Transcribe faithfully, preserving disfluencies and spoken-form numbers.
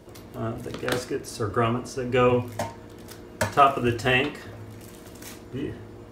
uh, the gaskets or grommets that go top of the tank. Yeah.